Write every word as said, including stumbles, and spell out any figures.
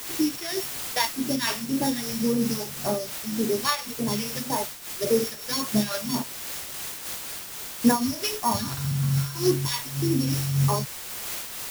features that you can identify when you go into, uh, into the map. You can identify whether it's a clock there or not. Now moving on to packaging of